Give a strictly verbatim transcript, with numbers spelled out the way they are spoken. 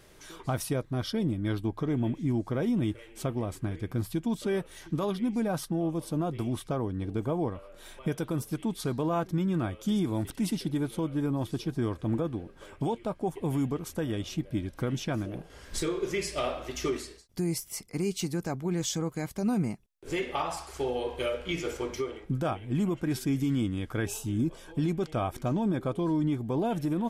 А все отношения между Крымом и Украиной, согласно этой Конституции, должны были основываться на двусторонних договорах. Эта Конституция была отменена Киевом в тысяча девятьсот девяносто четвёртом году. Вот таков выбор, стоящий перед крымчанами. So these are the choices. То есть речь идет о более широкой автономии? For, uh, for да, либо присоединение к России, либо та автономия, которая у них была в девяносто